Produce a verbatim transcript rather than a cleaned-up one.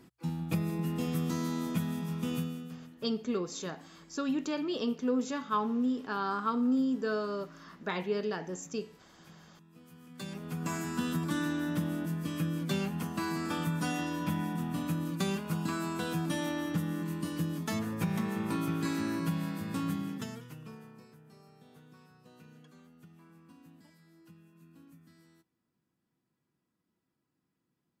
Enclosure. So you tell me enclosure, how many uh, how many the barrier la, the stick?